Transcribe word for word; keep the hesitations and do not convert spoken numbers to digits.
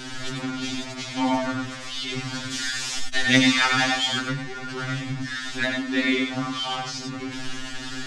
are human. They have children, and they are awesome.